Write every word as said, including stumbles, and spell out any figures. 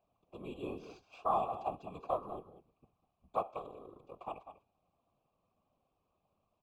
the media is trying, attempting to cover it, but they're, they're kind of